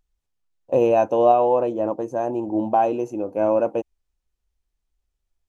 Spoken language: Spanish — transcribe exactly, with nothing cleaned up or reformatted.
eh, a toda hora y ya no pensaba en ningún baile, sino que ahora